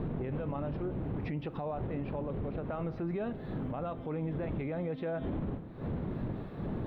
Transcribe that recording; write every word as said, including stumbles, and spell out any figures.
Endi mana shu uchinchi qavatni inshaalloh ko'rsatamiz sizga. Mana qo'lingizdan kelgangacha